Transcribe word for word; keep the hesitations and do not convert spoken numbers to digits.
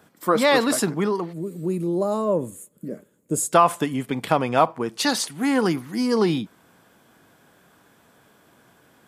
fresh yeah, listen, we we love yeah. the stuff that you've been coming up with. Just really, really